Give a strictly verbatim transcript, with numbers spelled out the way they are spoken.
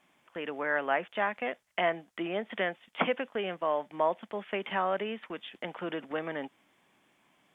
to wear a life jacket, and the incidents typically involve multiple fatalities, which included women and